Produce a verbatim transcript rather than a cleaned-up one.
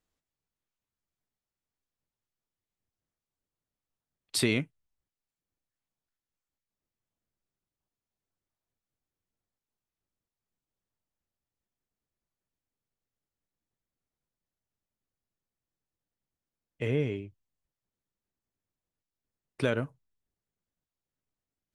Sí, ey, claro.